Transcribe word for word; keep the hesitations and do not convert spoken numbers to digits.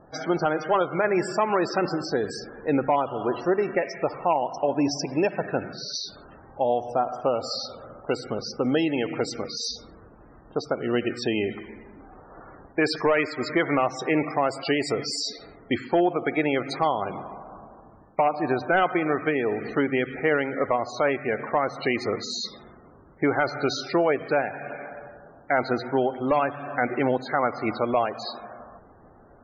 And it's one of many summary sentences in the Bible which really gets to the heart of the significance of that first Christmas, the meaning of Christmas. Just let me read it to you. This grace was given us in Christ Jesus before the beginning of time, but it has now been revealed through the appearing of our Saviour, Christ Jesus, who has destroyed death and has brought life and immortality to light.